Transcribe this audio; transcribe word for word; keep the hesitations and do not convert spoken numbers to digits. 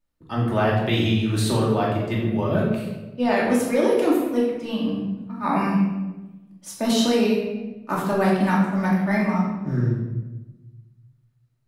I'm glad to be here. You were sort of like, it didn't work? Yeah, it was really conflicting, um, especially after waking up from a coma. Mm.